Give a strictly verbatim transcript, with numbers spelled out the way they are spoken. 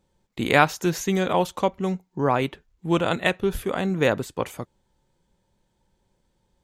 Die erste Single-Auskopplung, "Ride", wurde an Apple für einen Werbespot verkauft.